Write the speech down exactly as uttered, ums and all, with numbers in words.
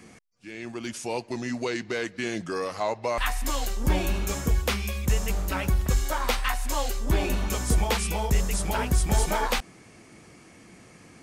You ain't really fuck with me way back then, girl. How about I smoke weed, roll up the weed and ignite the fire. I smoke weed, roll up smoke, smoke, smoke, smoke, smoke.